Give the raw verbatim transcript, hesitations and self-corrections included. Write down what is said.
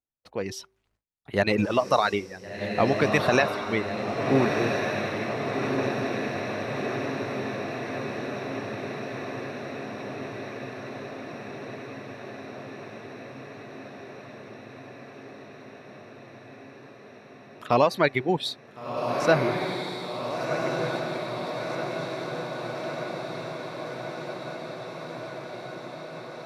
كويسة، يعني ال اللي أقدر عليه يعني، أو ممكن دي نخلّيها في يومين يعني. قُل، قُل. خلاص ما تجيبوش، سهلة.